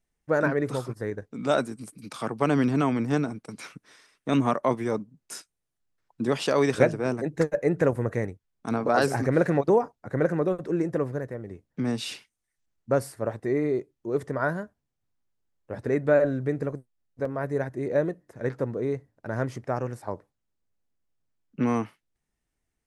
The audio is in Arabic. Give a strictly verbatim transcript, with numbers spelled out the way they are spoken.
بقى أنا أعمل إيه انت في خ... موقف زي ده؟ لا دي انت خربانة من هنا ومن هنا انت انت- يا نهار ابيض. دي وحشة قوي دي، خلي بجد انت بالك. انت لو في مكاني، انا بقى بص عايز. هكمل لك الموضوع هكمل لك الموضوع وتقول لي انت لو في مكاني هتعمل ايه. ماشي. بس فرحت ايه وقفت معاها. رحت لقيت بقى البنت اللي كنت معاها دي راحت ايه قامت قالت لي طب ايه انا همشي بتاع اروح لاصحابي. اه.